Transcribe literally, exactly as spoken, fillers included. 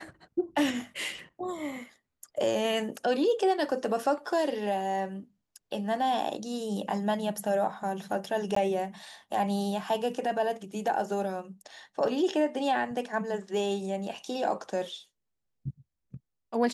آم، قوليلي كده، انا كنت بفكر آم، ان انا اجي المانيا بصراحة الفترة الجاية. يعني حاجة كده، بلد جديدة ازورها. فقوليلي كده الدنيا عندك عاملة ازاي؟ يعني احكيلي اكتر.